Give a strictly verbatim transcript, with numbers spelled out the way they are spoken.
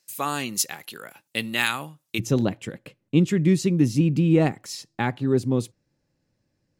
finds Acura. And now it's electric. Introducing the Z D X, Acura's most